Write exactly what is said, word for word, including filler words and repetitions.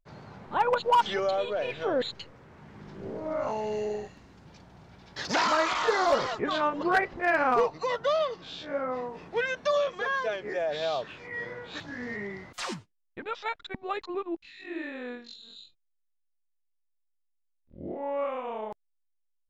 I was watching you T V right, first. Huh? My God! It's on right now! Oh, God, no. What are you doing, man? Sometimes that helps. It's acting like little kids. Whoa!